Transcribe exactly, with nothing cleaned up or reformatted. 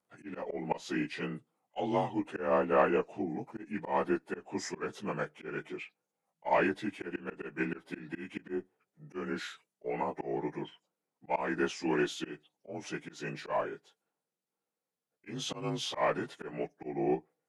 ile olması için Allahu Teala'ya kulluk ve ibadette kusur etmemek gerekir. Ayet-i kerimede belirtildiği gibi dönüş ona doğrudur. Maide suresi on sekizinci ayet. İnsanın saadet ve mutluluğu